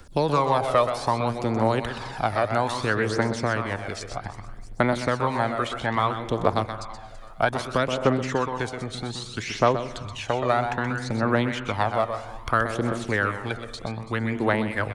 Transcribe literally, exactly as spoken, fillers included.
Although I felt somewhat annoyed, I had no serious anxiety at this time. When several members came out of the hut, I dispatched them short distances to shout and show lanterns and arranged to have a paraffin flare lit on Wind Vane Hill.